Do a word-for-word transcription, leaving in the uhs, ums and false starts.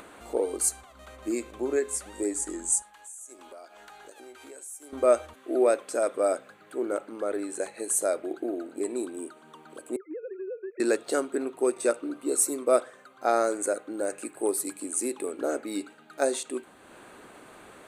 cause Big Bullets versus Simba. Lakini pia Simba watapa tunamaliza hesabu ugenini. Lakini la champion kocha mpya Simba anza na kikosi kizito. Nabi ashtu